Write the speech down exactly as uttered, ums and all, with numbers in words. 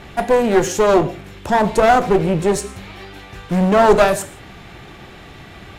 happy, you're so pumped up, but you just, you know that's